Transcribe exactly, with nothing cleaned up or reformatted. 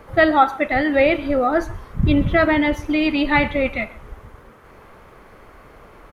Hospital where he was intravenously rehydrated.